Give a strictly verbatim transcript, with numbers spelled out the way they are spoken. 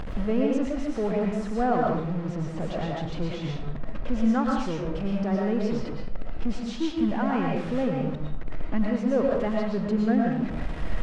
The veins of his forehead swelled when he was in such agitation. His nostril became dilated, his cheek and eye inflamed, and his look that of a demoniac.